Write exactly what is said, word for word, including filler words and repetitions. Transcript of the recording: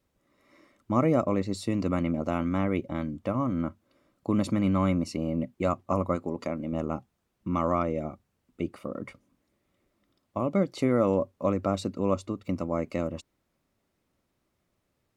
Maria oli siis syntymänimeltään Mary Ann Dunn, kunnes meni naimisiin ja alkoi kulkea nimellä Mariah Bickford. Albert Tyrrell oli päässyt ulos tutkintavaikeudesta